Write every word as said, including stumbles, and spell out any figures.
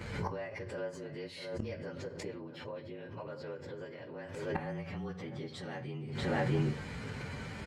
Akkor elköteleződés. Miért döntöttél úgy, hogy maga zöldre az egyenruhát? Nekem volt egy családi, családi